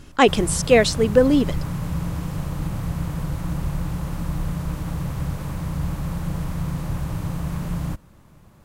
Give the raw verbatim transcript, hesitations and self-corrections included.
I can scarcely believe it.